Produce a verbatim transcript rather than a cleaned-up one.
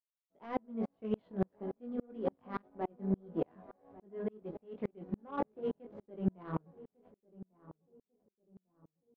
administration was continually attacked by the media. The delayed dictator did not take it sitting down.